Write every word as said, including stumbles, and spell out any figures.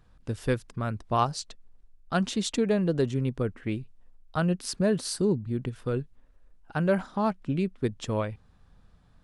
The fifth month passed, and she stood under the juniper tree, and it smelled so beautiful, and her heart leaped with joy.